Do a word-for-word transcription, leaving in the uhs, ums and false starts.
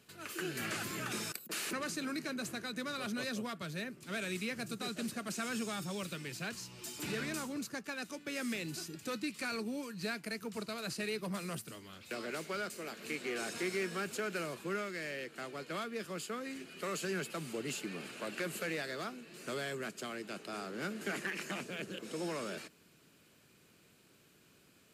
No va ser l'únic en destacar el tema de les noies guapes, eh? A veure, diria que tot el temps que passava jugava a favor, també, saps? Hi havia alguns que cada cop veien menys, tot i que algú ja crec que ho portava de sèrie com el nostre home. Lo que no puedo es con las kikis. Las kikis, macho, te lo juro que cada cuanto más viejo soy, todos los años están buenísimos. Cualquier feria que va, no ves unas chavalitas tan, ¿eh? ¿Tú cómo lo ves?